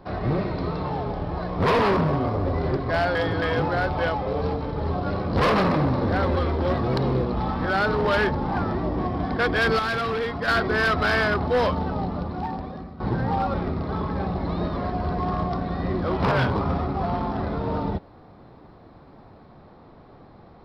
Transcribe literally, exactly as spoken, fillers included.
Got it right there, boy. That was good. Get out of the way. Cut that light on his goddamn ass, boy. No time.